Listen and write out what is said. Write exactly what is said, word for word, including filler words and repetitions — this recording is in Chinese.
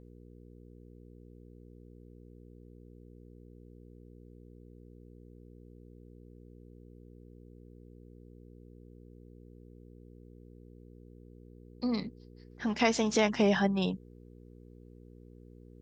嗯，很开心今天可以和你